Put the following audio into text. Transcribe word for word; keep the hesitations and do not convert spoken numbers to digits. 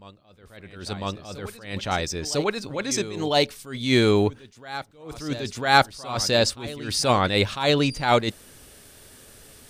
among other Predators, among other so franchises. So what is what has it been like for you to go through the draft process with your son, a highly touted